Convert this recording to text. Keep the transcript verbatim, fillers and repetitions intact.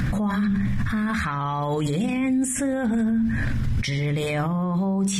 花好颜色，直流